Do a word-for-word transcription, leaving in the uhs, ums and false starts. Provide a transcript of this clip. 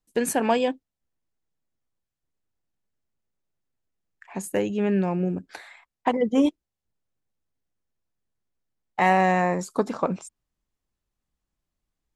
سبنسر ميه. حاسه يجي منه عموما. الحاجه دي آه سكوتي خالص.